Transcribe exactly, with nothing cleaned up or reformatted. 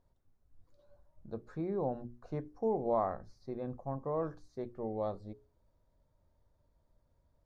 The pre-Yom Kippur War, Syrian-controlled sector was used.